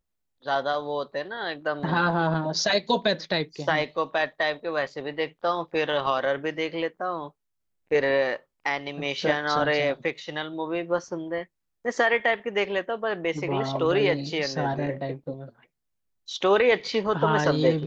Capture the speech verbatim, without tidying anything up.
ज्यादा वो होते हैं ना एकदम हाँ हाँ हाँ, साइकोपैथ टाइप के हैं। साइकोपैथ टाइप के, वैसे भी देखता हूँ, फिर हॉरर भी देख लेता हूँ, फिर अच्छा एनिमेशन अच्छा और अच्छा। फिक्शनल मूवी पसंद है। मैं सारे टाइप की देख लेता हूँ, पर बेसिकली वाह स्टोरी भाई, अच्छी है सारे टाइप का। स्टोरी अच्छी हो तो मैं हाँ सब ये देख